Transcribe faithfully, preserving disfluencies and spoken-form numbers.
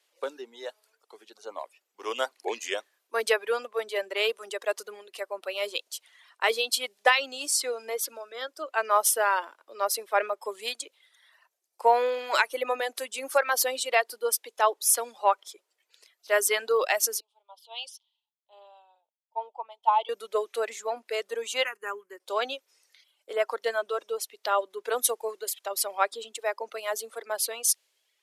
pandemia da covid dezenove. Bruna, bom dia. Bom dia, Bruno. Bom dia, Andrei. Bom dia para todo mundo que acompanha a gente. A gente dá início, nesse momento, a nossa, o nosso Informa Covid com aquele momento de informações direto do Hospital São Roque, trazendo essas informações uh, com o comentário do doutor João Pedro Girardello Detoni. Ele é coordenador do hospital, do pronto-socorro do Hospital São Roque, e a gente vai acompanhar as informações